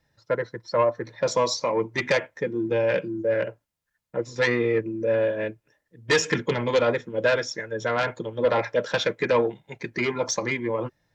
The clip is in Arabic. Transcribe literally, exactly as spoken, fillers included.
اختلفت سواء في الحصص أو الدكك ال- ال- زي ال- الديسك اللي كنا بنقعد عليه في المدارس. يعني زمان كنا بنقعد على حاجات خشب كده، وممكن تجيب لك صليبي ولا